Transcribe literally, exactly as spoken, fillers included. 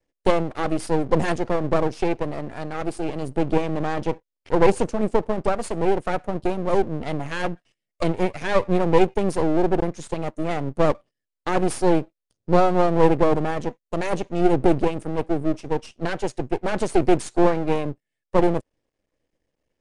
Then, obviously, the Magic are in better shape, and, and, and obviously in his big game, the Magic erased a twenty-four point deficit, made it a five-point game late, and, and had, and it had, you know, made things a little bit interesting at the end. But, obviously, long, long way to go. The Magic, the Magic need a big game from Nikola Vucevic, not just a, not just a big scoring game, but in a